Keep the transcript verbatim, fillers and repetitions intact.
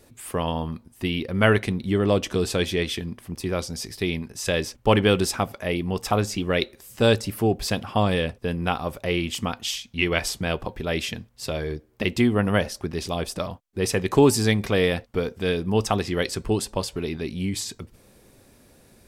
from the American Urological Association from two thousand sixteen that says bodybuilders have a mortality rate thirty-four percent higher than that of age-matched U S male population. So they do run a risk with this lifestyle. They say the cause is unclear, but the mortality rate supports the possibility that use of